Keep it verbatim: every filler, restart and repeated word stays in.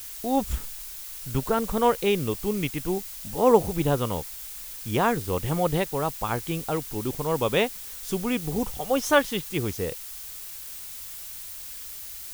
উফ! দোকানখনৰ এই নতুন নীতিটো বৰ অসুবিধাজনক। ইয়াৰ জধে-মধে কৰা পাৰ্কিং আৰু প্ৰদূষণৰ বাবে চুবুৰীত বহুত সমস্যাৰ সৃষ্টি হৈছে।